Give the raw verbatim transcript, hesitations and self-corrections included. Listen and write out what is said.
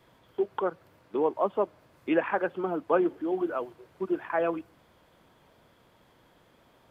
السكر اللي هو القصب الى حاجه اسمها البايو فيول او الوقود الحيوي.